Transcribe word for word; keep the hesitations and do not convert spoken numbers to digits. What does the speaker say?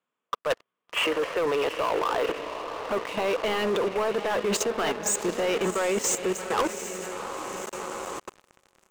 but she's assuming it's all lies. Okay, and what about your siblings? Did they embrace this? No.